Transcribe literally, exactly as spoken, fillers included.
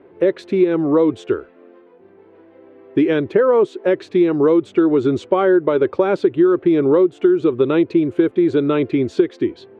X T M Roadster. The Anteros X T M Roadster was inspired by the classic European roadsters of the nineteen fifties and nineteen sixties.